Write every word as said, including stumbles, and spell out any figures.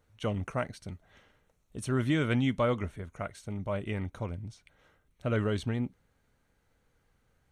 John Craxton. It's a review of a new biography of Craxton by Ian Collins. Hello, Rosemary.